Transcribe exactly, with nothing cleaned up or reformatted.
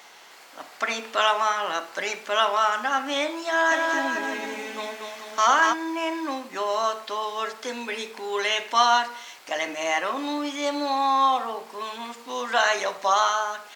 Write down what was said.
Prepalawa, la prepalawa na veniai. Anne nu viotor tembricule par, că le mereu nu-i de moro, când nu spura eu par.